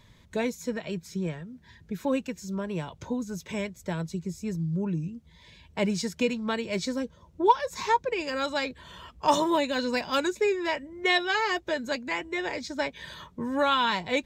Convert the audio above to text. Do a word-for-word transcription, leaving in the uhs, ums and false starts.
goes to the A T M. Before he gets his money out, pulls his pants down so you can see his mully, and he's just getting money. And she's like, what is happening? And I was like, oh my gosh. I was like, honestly, that never happens. Like, that never. And she's like, right.